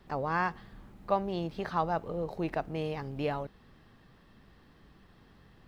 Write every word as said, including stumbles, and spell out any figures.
แต่ว่าก็มีที่เขาแบบเออคุยกับเมย์อย่างเดียว